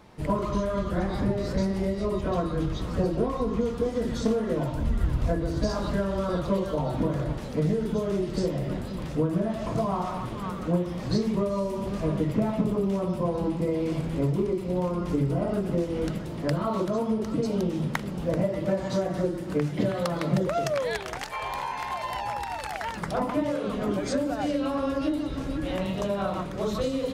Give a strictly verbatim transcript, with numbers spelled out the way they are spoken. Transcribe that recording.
First round draft pick San Diego Chargers said, what was your biggest thrill as a South Carolina football player? And here's what he said. When that clock went zero at the Capital One Bowl game, and we had won eleven games, and I was on the team that had the best record in Carolina history. Okay, so let's get on, and uh, we'll see you.